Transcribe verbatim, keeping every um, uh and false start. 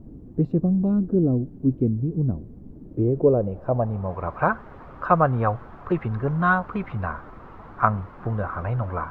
बेसेबांबा गोलाव उइकेन्डनि उनाव बे गलानि खामानि मावग्राफ्रा खामानियाव फैफिनगोन ना फैफिना आं बुंनो हानाय नंला।